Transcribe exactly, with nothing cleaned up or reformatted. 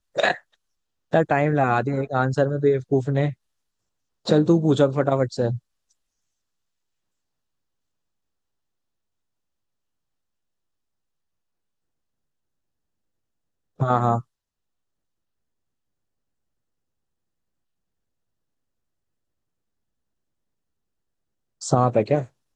यार टाइम लगा दिया एक आंसर में बेवकूफ ने। चल तू पूछा फटाफट से। हाँ हाँ। सांप है क्या?